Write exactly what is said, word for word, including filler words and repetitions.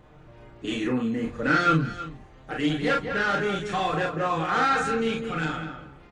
بیرون می کنم علی بن ابی طالب را عزل می کنم